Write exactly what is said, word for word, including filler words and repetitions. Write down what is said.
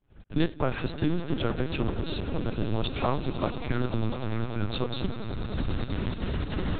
Led by Christine, the director of the cinema that was founded by Carolyn and Thompson.